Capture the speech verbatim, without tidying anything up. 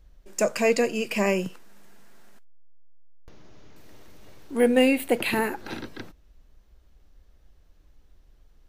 dot co dot U K. Remove the cap.